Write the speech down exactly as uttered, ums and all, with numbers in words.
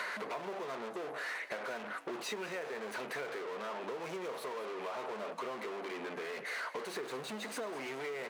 밥 먹고 나면 꼭 약간 오침을 해야 되는 상태가 되거나 너무 힘이 없어가지고 막 하거나 그런 경우들이 있는데 어떠세요? 점심 식사 후 이후에